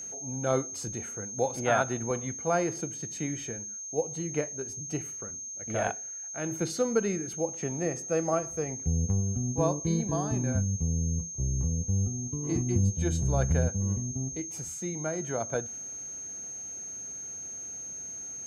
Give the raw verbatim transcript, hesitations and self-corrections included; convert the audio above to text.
notes are different, what's yeah. added when you play a substitution, what do you get that's different, okay? Yeah. And for somebody that's watching this, they might think, well, E minor, it, it's just like a, it's a C major arpeggio.